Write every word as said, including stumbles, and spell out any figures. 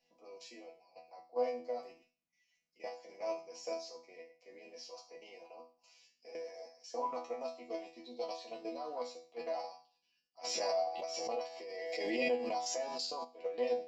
producido en la, en la cuenca y, y han generado un descenso que, que viene sostenido, ¿no? Eh, según los pronósticos del Instituto Nacional del Agua, se espera hacia las semanas que, que vienen un ascenso, pero lento,